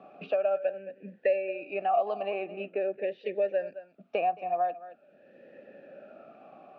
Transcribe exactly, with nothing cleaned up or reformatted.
showed up and they, you know, eliminated Miku because she wasn't dancing the right